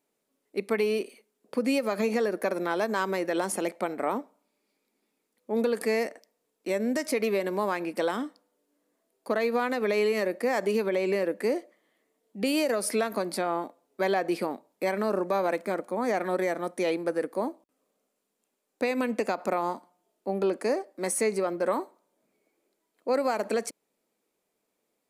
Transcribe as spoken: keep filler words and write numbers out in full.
இப்படி புதிய வகைகள் இருக்கிறதுனால நாம் இதெல்லாம் செலக்ட் பண்ணுறோம். உங்களுக்கு எந்த செடி வேணுமோ வாங்கிக்கலாம். குறைவான விலையிலையும் இருக்குது, அதிக விலையிலையும் இருக்குது. டிஏ ரோஸ்லாம் கொஞ்சம் விலை அதிகம், இரநூறு ரூபாய் வரைக்கும் இருக்கும், இரநூறு இரநூத்தி ஐம்பது இருக்கும். பேமெண்ட்டுக்கு அப்புறம் உங்களுக்கு மெசேஜ் வந்துடும். ஒரு வாரத்தில்